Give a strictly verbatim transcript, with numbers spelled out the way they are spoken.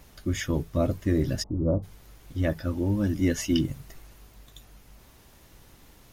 Destruyó parte de la ciudad y acabó al día siguiente.